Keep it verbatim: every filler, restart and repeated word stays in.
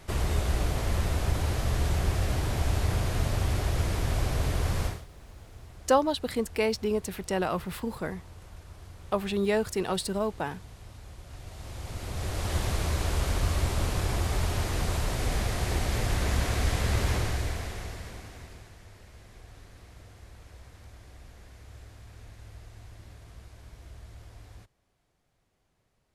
Thomas begint Kees dingen te vertellen over vroeger. Over zijn jeugd in Oost-Europa.